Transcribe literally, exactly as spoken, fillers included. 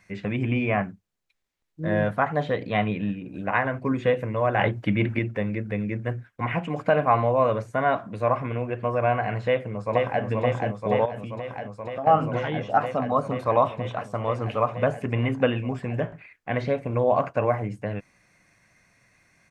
شبيه ليه يعني. آه، مم. فاحنا شا... يعني العالم كله شايف ان هو لعيب كبير جدا جدا جدا، ومحدش مختلف على الموضوع ده. بس انا بصراحه من وجهه نظري انا انا شايف ان صلاح قدم موسم خرافي. طبعا مش مش احسن مواسم صلاح، مش احسن مواسم صلاح، بس بالنسبه للموسم ده انا شايف ان هو اكتر واحد يستاهل